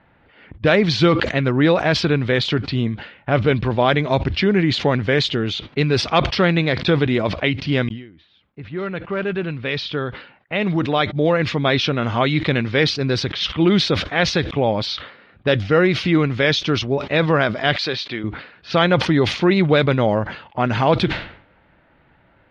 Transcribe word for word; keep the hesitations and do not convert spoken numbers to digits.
Dave Zook and the Real Asset Investor team have been providing opportunities for investors in this uptrending activity of A T M use. If you're an accredited investor and would like more information on how you can invest in this exclusive asset class that very few investors will ever have access to, sign up for your free webinar on how to